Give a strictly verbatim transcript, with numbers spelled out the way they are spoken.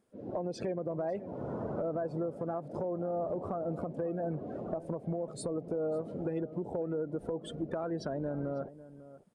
Ander schema dan wij. Uh, wij zullen vanavond gewoon uh, ook gaan, gaan trainen en ja, vanaf morgen zal het uh, de hele ploeg gewoon de, de focus op Italië zijn. En, uh,